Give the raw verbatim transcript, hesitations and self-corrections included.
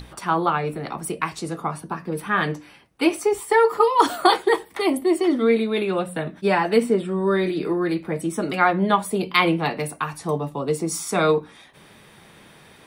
tell lies, and it obviously etches across the back of his hand. This is so cool. I love this. This is really, really awesome. Yeah, this is really, really pretty. Something I've not seen anything like this at all before. This is so